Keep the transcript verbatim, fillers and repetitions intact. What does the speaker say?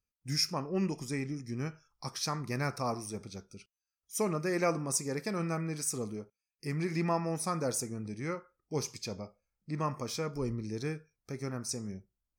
Düşman on dokuz Eylül günü akşam genel taarruz yapacaktır. Sonra da ele alınması gereken önlemleri sıralıyor. Emri Liman von Sanders'e gönderiyor. Boş bir çaba. Liman Paşa bu emirleri pek önemsemiyor.